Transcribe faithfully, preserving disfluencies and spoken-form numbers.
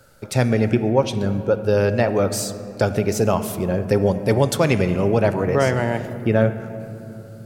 ten million people watching them, but the networks don't think it's enough, you know, they want they want twenty million or whatever it is. Right, right, right. You know,